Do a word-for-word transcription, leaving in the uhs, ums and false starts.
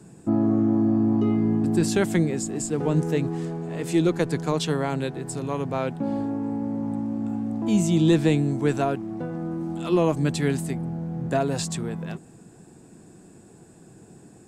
The surfing is, is the one thing. If you look at the culture around it, it's a lot about easy living without a lot of materialistic ballast to it.